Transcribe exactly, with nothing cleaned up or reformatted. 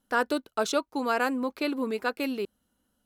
तातूंत अशोक कुमारान मुखेल भुमिका केल्ली.